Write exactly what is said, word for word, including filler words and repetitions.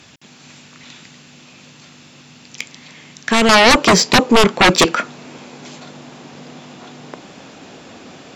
караоке стоп наркотик